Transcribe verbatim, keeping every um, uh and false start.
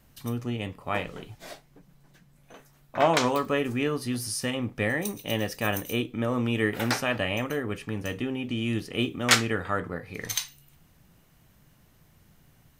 smoothly and quietly. All rollerblade wheels use the same bearing, and it's got an eight millimeter inside diameter, which means I do need to use eight millimeter hardware here.